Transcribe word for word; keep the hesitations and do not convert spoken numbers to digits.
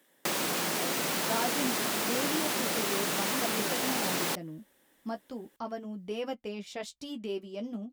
ರಾಜನು ದೇವಿಯ ಕೃಪೆಗೆ ಬಹಳ ಕೃತಜ್ಞನಾಗಿದ್ದನು ಮತ್ತು ಅವನು ದೇವತೆ ಷಷ್ಠೀ ದೇವಿಯನ್ನು